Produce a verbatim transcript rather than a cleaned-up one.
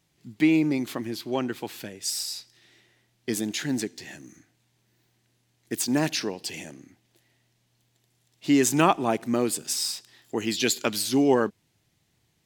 beaming from his wonderful face, is intrinsic to him. It's natural to him. He is not like Moses, where he's just absorbed